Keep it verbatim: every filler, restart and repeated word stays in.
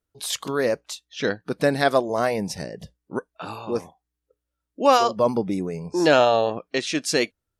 script. Sure. But then have a lion's head. Oh. With well, bumblebee wings. No, it should say